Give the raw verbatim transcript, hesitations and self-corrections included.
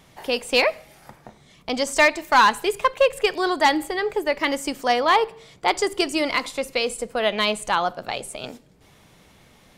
cupcakes here and just start to frost. These cupcakes get a little dense in them because they're kind of souffle-like. That just gives you an extra space to put a nice dollop of icing.